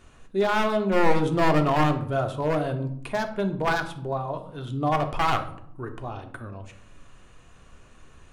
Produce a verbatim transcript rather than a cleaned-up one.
The Islander is not an armed vessel, and Captain Blassblout is not a pirate, replied Colonel Shaw.